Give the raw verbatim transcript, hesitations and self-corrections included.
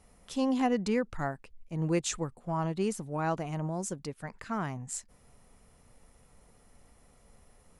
King had a deer park in which were quantities of wild animals of different kinds.